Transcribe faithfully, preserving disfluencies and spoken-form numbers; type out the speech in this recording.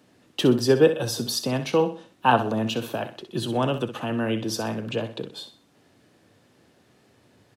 To exhibit a substantial avalanche effect is one of the primary design objectives.